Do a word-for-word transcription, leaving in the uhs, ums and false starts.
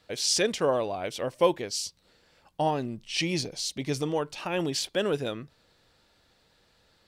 center our lives, our focus on Jesus, because the more time we spend with him,